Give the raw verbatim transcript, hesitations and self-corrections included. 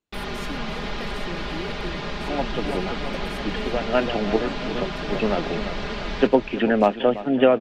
상업적으로나 익숙한 정보를 보존하고 제법 기준에 맞춰 현재와